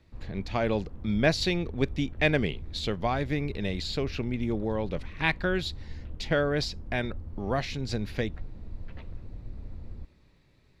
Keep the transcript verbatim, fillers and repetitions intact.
entitled Messing with the Enemy, Surviving in a Social Media World of Hackers, Terrorists, and Russians and Fake